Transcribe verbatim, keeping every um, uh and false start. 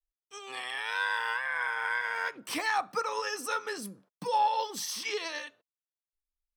Capitalism is bullshit!